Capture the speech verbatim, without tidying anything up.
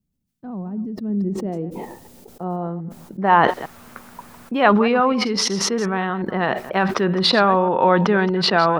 Oh, I just wanted to say um, that, yeah, we always used to sit around uh, after the show or during the show